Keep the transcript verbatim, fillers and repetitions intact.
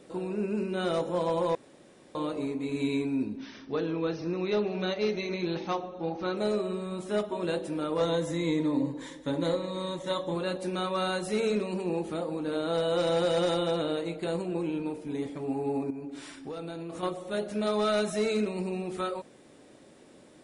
كنا غائبين والوزن يومئذ الحق فمن ثقلت موازينه فمن ثقلت موازينه فأولئك هم المفلحون ومن خفت موازينه فأولئك